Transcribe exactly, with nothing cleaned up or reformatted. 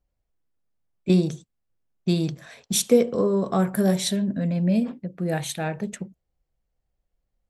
Değil, değil. İşte o arkadaşların önemi bu yaşlarda çok